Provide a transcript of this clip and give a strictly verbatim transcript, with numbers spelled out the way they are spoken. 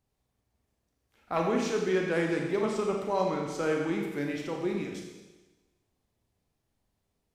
I wish there'd be a day they'd give us a diploma and say we finished obedience.